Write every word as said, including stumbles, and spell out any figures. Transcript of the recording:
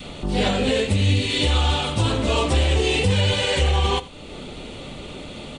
Qué alegría cuando me dijeron.